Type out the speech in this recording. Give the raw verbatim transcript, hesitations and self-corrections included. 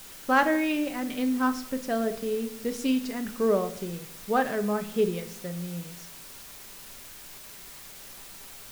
Flattery and inhospitality, deceit and cruelty, what are more hideous than these?